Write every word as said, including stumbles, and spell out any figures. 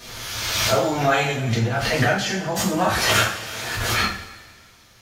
Oh meine Güte, der hat einen ganz schönen Haufen gemacht.